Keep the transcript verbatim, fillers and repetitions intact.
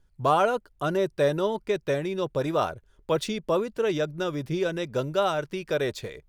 બાળક અને તેનો કે તેણીનો પરિવાર પછી પવિત્ર યજ્ઞ વિધિ અને ગંગા આરતી કરે છે.